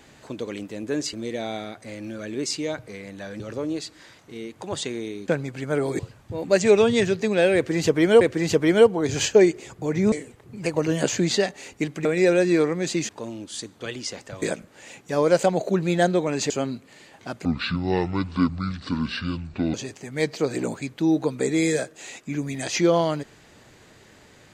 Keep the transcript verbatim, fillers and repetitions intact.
junto con la Intendencia, primera en Nueva Helvecia, en la Avenida Ordóñez. Eh, ¿Cómo se...? En mi primer gobierno. Bueno, Valle Ordóñez yo tengo una larga experiencia primero, experiencia primero porque yo soy oriundo de Colonia Suiza y el primer Avenida Valle Ordóñez se hizo. Conceptualiza esta obra. Y ahora estamos culminando con el... Son aproximadamente mil trescientos este, metros de longitud, con veredas, iluminación.